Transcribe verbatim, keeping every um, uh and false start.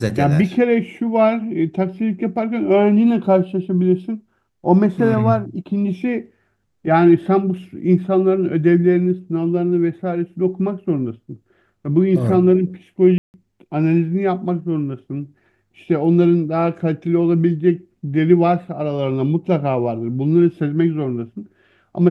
Ya bir zedeler. kere şu var, e, taksicilik yaparken öğrenciyle karşılaşabilirsin. O mesele var. Hmm. İkincisi, yani sen bu s- insanların ödevlerini, sınavlarını vesairesini okumak zorundasın. Ve bu Doğru. insanların psikolojik analizini yapmak zorundasın. İşte onların daha kaliteli olabilecek deri varsa aralarında mutlaka vardır. Bunları sezmek zorundasın. Ama